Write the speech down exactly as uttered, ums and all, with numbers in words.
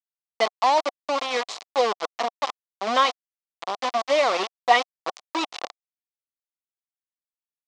And all the four years children night was a very thankful creature.